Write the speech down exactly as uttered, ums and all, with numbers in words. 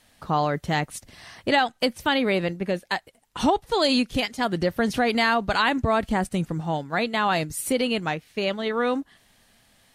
call or text. You know, it's funny, Raven, because I, hopefully you can't tell the difference right now, but I'm broadcasting from home. Right now I am sitting in my family room.